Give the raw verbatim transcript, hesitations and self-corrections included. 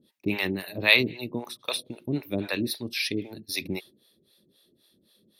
gingen Reinigungskosten und Vandalismusschäden signifikant.